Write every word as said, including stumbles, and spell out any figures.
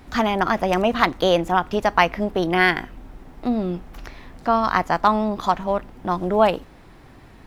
คะแนนน้องอาจจะยังไม่ผ่านเกณฑ์สำหรับที่จะไปครึ่งปีหน้าอืมก็อาจจะต้องขอโทษน้องด้วย